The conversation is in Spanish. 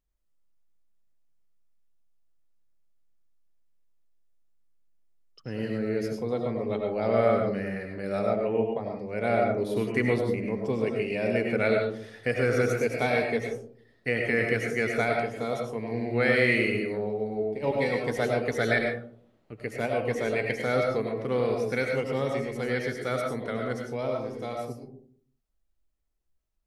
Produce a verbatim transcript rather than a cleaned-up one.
Sí, no, yo esa cosa cuando la jugaba me, me daba luego cuando era los últimos minutos de que ya literal ese es este está que es- que, que, que, que está que estás con un güey o, o que o que sale o que sale o que sale o que salía que estabas con otros tres personas y no sabías si estabas contra una escuadra o si estabas